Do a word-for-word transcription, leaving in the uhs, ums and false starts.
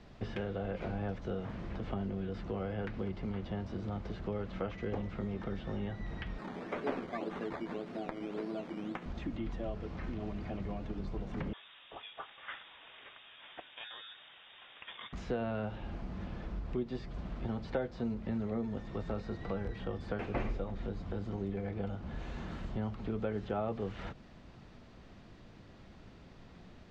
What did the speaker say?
I said I, I have to, to find a way to score. I had way too many chances not to score. It's frustrating for me personally, yeah. Too detailed, but you know when you're kind of going through this little thing. It's uh, we just you know it starts in, in the room with, with us as players. So it starts with myself as as a leader. I gotta you know do a better job of